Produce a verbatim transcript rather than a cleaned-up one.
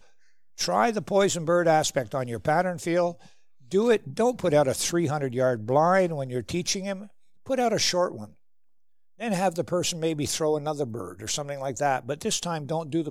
Try the poison bird aspect on your pattern field. Do it. Don't put out a three hundred yard blind when you're teaching him. Put out a short one. Then have the person maybe throw another bird or something like that. But this time, don't do the